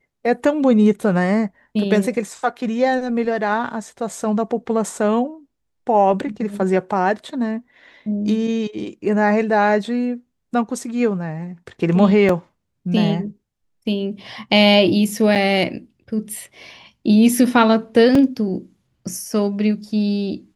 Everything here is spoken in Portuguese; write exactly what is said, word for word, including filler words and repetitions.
É tão bonito, né? Tu pensa Sim, que ele só queria melhorar a situação da população pobre, que ele fazia parte, né? sim, E, e na realidade não conseguiu, né? Porque ele sim, morreu, né? sim, sim. É, isso é, putz, e isso fala tanto sobre o que